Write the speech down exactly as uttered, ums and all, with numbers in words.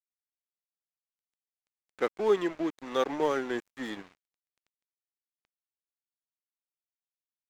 Какой-нибудь нормальный фильм.